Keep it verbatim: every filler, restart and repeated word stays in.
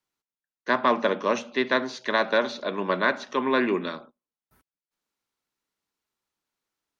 Cap altre cos té tants cràters anomenats com la Lluna.